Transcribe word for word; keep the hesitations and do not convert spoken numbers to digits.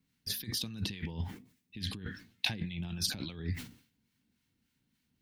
fixed on the table, his grip tightening on his cutlery.